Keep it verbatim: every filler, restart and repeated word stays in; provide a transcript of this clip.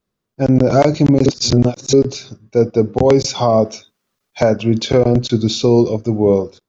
And the alchemists understood that the boy's heart had returned to the soul of the world.